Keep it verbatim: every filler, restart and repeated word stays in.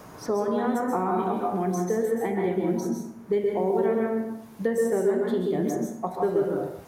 Sonia's army of monsters and demons then overrun the seven kingdoms of the world.